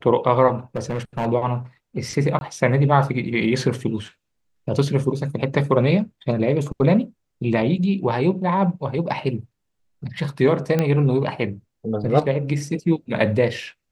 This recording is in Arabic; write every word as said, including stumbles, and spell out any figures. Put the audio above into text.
طرق أغرب، بس مش موضوعنا. السيتي السنة دي بيعرف ي- يصرف فلوسه. هتصرف فلوسك في الحتة الفلانية عشان اللعيب الفلاني اللي هيجي وهيلعب وهيبقى حلو. مفيش اختيار تاني غير إنه يبقى حلو. مفيش بالظبط. لعيب جه السيتي وما أداش.